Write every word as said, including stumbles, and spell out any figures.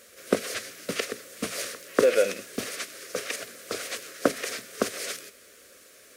seven,